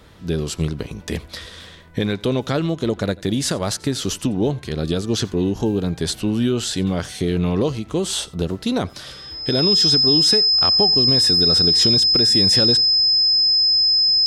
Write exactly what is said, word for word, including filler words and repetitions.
de dos mil veinte. En el tono calmo que lo caracteriza, Vázquez sostuvo que el hallazgo se produjo durante estudios imagenológicos de rutina. El anuncio se produce a pocos meses de las elecciones presidenciales